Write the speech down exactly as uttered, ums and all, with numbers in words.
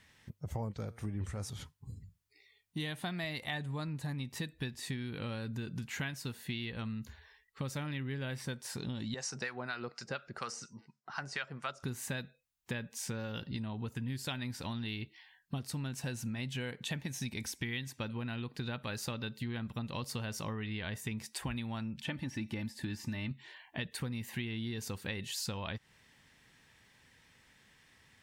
I found that really impressive. Yeah, if I may add one tiny tidbit to uh, the, the transfer fee, um, because I only realized that uh, yesterday when I looked it up, because Hans-Joachim Watzke said that, uh, you know, with the new signings only Mats Hummels has major Champions League experience, but when I looked it up, I saw that Julian Brandt also has already, I think, twenty-one Champions League games to his name at twenty-three years of age. So I